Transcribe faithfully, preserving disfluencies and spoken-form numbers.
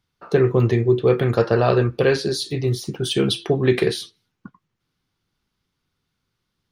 del contingut web en català d'empreses i d'institucions públiques.